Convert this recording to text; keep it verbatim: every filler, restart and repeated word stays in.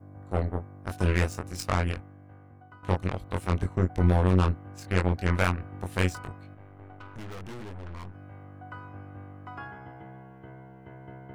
Kongo efter en resa till Sverige. Klockan åtta femtiosju på morgonen skrev hon till en vän på Facebook. Hur gör du i honom?